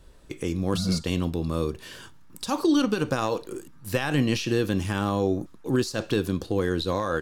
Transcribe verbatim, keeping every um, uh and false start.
a more mm-hmm. sustainable mode. Talk a little bit about that initiative and how receptive employers are